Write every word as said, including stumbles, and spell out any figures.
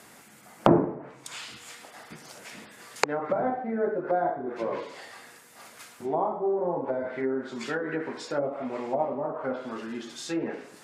Now back here at the back of the boat, a lot going on back here and some very different stuff from what a lot of our customers are used to seeing.